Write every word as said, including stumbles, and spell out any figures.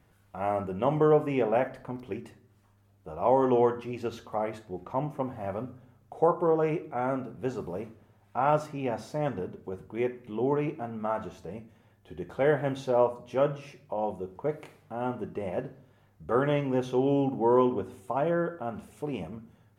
and the number of the elect complete, that our Lord Jesus Christ will come from heaven, corporally and visibly, as he ascended with great glory and majesty, to declare himself judge of the quick and the dead, burning this old world with fire and flame